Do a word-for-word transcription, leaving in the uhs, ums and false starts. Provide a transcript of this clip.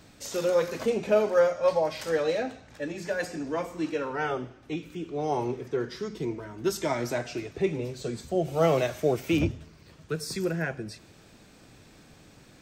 So they're like the king cobra of Australia, and these guys can roughly get around eight feet long if they're a true king brown. This guy is actually a pygmy, so he's full grown at four feet. Let's see what happens.